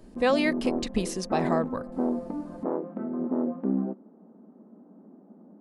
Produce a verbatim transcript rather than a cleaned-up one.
Failure kicked to pieces by hard work.